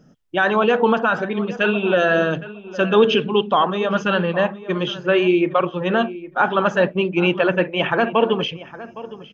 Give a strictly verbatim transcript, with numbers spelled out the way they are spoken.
يعني وليكن مثلا على سبيل المثال آه، سندوتش الفول والطعميه مثلا هناك مش زي برضه هنا، اغلى مثلا اتنين جنيه تلاتة جنيه، حاجات برضه مش